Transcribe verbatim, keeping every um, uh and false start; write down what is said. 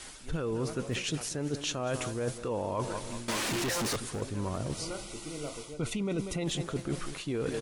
proposed that they should send the child to Red Dog, a distance of forty miles, where female attention could be procured.